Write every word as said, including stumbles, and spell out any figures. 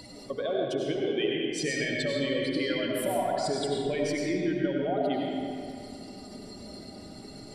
of eligibility, San Antonio's De'Aaron Fox is replacing injured Milwaukee